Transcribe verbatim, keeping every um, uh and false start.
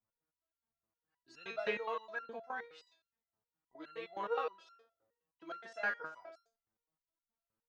Does anybody know a Levitical priest? We're going to need one of those to make a sacrifice.